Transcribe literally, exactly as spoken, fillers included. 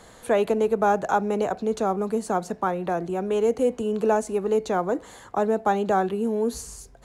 Fry करने के बाद अब मैंने अपने चावलों के हिसाब से पानी डाल दिया। मेरे थे तीन गिलास ये वाले चावल और मैं पानी डाल रही हूँ